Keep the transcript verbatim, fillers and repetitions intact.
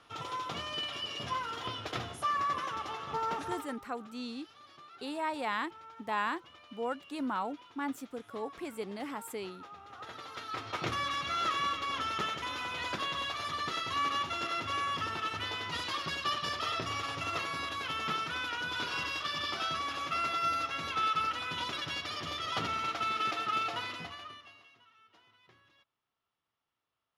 गोजोनथाव दि ए आइ आ दा ब'र्ड गेमआव मानसिफोरखौ फेजेननो हासै।